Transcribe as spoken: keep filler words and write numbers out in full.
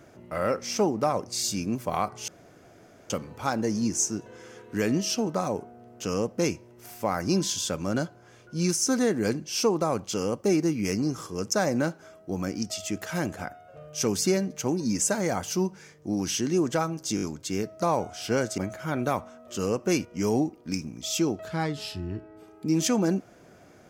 而受到刑罚审判的意思。人受到责备反应是什么呢？以色列人受到责备的原因何在呢？我们一起去看看。首先从以赛亚书五十六章九节到十二节，我们看到责备由领袖开始，领袖们